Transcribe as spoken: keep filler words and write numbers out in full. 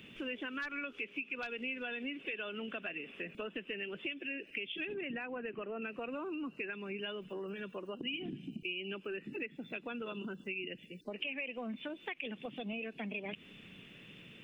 De llamarlo que sí que va a venir, va a venir, pero nunca aparece. Entonces tenemos siempre que llueve el agua de cordón a cordón, nos quedamos aislados por lo menos por dos días y no puede ser eso. O sea, ¿cuándo vamos a seguir así? Porque es vergonzosa que los pozos negros están rebasados.